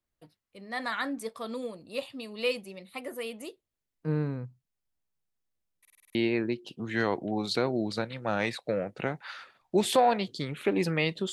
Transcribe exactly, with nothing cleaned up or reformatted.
ان انا عندي قانون يحمي ولادي من حاجة زي دي. Hum. Ele que jo- usa os animais contra o Sonic. Infelizmente, o